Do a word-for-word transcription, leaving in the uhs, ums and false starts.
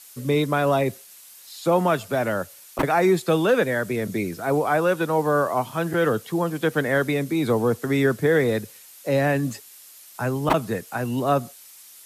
made my life so much better. Like I used to live in Airbnbs. I, I lived in over a hundred or two hundred different Airbnbs over a three year period. And I loved it. I loved